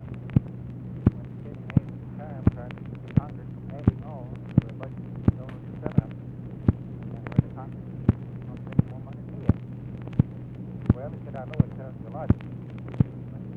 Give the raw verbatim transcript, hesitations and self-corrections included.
Well, we said, I know it tells the logic.